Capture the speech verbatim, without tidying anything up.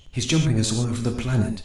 He's jumping us all over the planet.